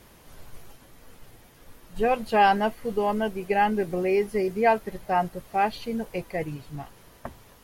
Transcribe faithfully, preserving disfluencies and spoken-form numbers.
Georgiana fu donna di grande bellezza e di altrettanto fascino e carisma.